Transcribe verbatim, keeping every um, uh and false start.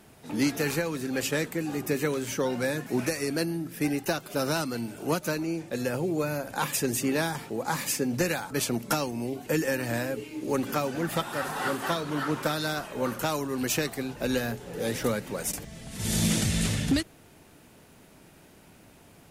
لتجاوز المشاكل، لتجاوز الشعوبات، ودائما في نطاق تضامن وطني اللي هو أحسن سلاح وأحسن درع باش نقاوموا الإرهاب ونقاوموا الفقر ونقاوموا البطالة ونقاوموا المشاكل اللي يعيشوها التوانسة.